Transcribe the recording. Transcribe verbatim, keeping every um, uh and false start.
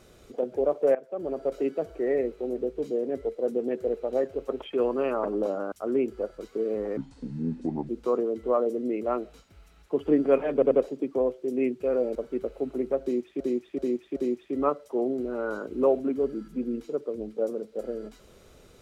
ancora aperta, ma una partita che, come hai detto bene, potrebbe mettere parecchia pressione al, all'Inter, perché una vittoria eventuale del Milan costringerebbe a tutti i costi l'Inter, è una partita complicatissima con eh, l'obbligo di, di vincere per non perdere terreno.